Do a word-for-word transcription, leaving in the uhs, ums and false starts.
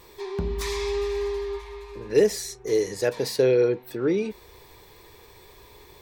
This is episode three.